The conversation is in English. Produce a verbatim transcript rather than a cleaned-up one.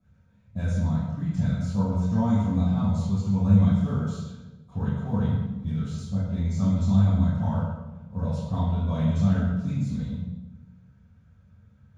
as my pretense for withdrawing from the house was to allay my thirst, Corey Corey, either suspecting some design on my part, or else prompted by a desire to please me,